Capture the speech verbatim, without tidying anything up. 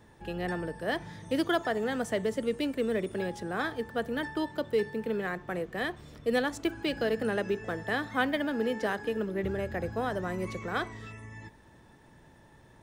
ஓகேங்க நம்மளுக்கு இது கூட பார்த்தீங்கன்னா நம்ம side by side whipping க்ரீமும் ready பண்ணி வச்சிடலாம். இதுக்கு பார்த்தீங்கன்னா டூ கப் விப்பிங் க்ரீம் நான் ஆட் பண்ணியிருக்கேன். இதெல்லாம் ஸ்டிஃப் கேக் வரைக்கும் நல்லா பீட் பண்ணிட்டேன். Hundred ML mini jar cake நமக்கு ரெடிமேடாக கிடைக்கும், அதை வாங்கி வச்சுக்கலாம்.